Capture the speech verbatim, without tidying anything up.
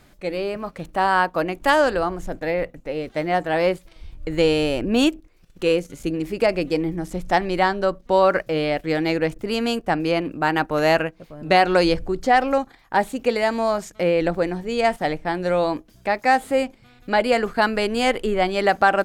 creemos que está conectado, lo vamos a traer, eh, tener a través de Meet, que es, significa que quienes nos están mirando por eh, Río Negro Streaming también van a poder verlo y escucharlo. Así que le damos eh, los buenos días a Alejandro Cacase, María Luján Benier y Daniela Parra